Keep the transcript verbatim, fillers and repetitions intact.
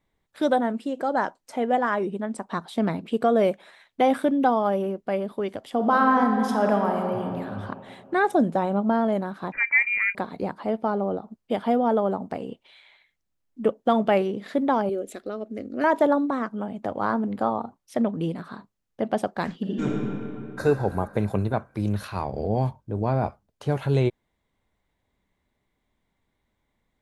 คือตอนนั้นพี่ก็แบบใช้เวลาอยู่ที่นั่นสักพักใช่ไหมพี่ก็เลยได้ขึ้นดอยไปคุยกับชาวบ้านชาวดอยอะไรอย่างเงี้ยค่ะน่าสนใจมากๆเลยนะคะอากาศอยากให้ฟาโลลองอยากให้วาโลลองไปดูลองไปขึ้นดอยดูสักรอบหนึ่งน่าจะลำบากหน่อยแต่ว่ามันก็สนุกดีนะคะเป็นประสบการณ์ที่ดีคือคือผมอะเป็นคนที่แบบปีนเขาหรือว่าแบบเที่ยวทะเล